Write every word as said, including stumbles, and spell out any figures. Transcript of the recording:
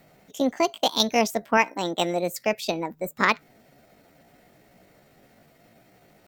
You can click the Anchor support link in the description of this podcast.